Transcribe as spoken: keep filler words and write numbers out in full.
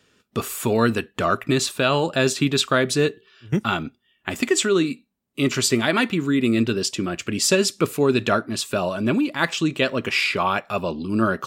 before the darkness fell, as he describes it. Mm-hmm. Um, I think it's really interesting. I might be reading into this too much, but he says before the darkness fell, and then we actually get like a shot of a lunar eclipse